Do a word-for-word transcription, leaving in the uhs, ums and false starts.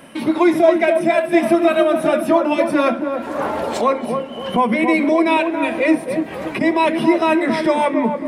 Ich begrüße euch ganz herzlich zu unserer Demonstration heute. Und vor wenigen Monaten ist Kemal Kiran gestorben.